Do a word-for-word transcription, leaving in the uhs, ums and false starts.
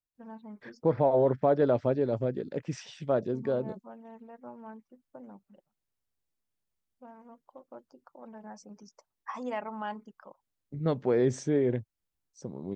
Por renacentista. favor, fállala, fállala, fállala, que si fallas Voy a gano. ponerle romántico, no creo. Barroco, gótico o renacentista. Ay, era romántico. No puede ser. Somos muy